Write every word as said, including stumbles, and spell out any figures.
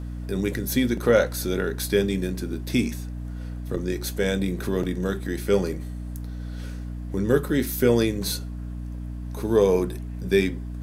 and we can see the cracks that are extending into the teeth from the expanding corroding mercury filling. When mercury fillings corrode, they